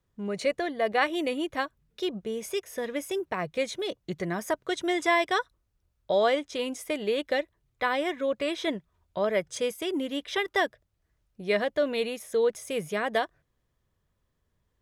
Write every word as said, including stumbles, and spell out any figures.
मुझे तो लगा ही नहीं था कि बेसिक सर्विसिंग पैकेज में इतना सब कुछ मिल जाएगा। ऑइल चेंज से लेकर टायर रोटेशन और अच्छे से निरीक्षण तक, यह तो मेरी सोच से ज़्यादा